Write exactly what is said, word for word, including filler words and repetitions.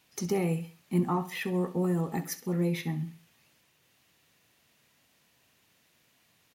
Today, in offshore oil exploration.